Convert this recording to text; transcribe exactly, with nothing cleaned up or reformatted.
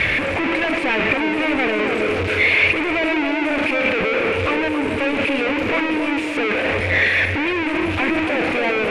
குற்றச்சாட்டு நிறைவடையும். இதுவரை நீங்கள் கேட்டது அவன் வைத்தியம் பொன்னியின் செல்வன். மீண்டும் அடுத்த அத்தியாயம்.